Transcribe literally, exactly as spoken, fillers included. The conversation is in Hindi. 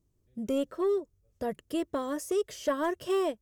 देखो! तट के पास एक शार्क है!